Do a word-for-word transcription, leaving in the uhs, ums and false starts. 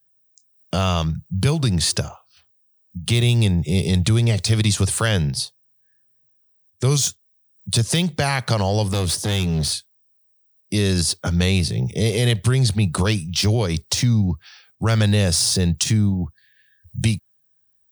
um, building stuff, getting and, and doing activities with friends. Those, to think back on all of those things is amazing. And it brings me great joy to reminisce and to be